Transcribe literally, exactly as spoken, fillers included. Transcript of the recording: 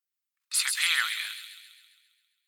Superior.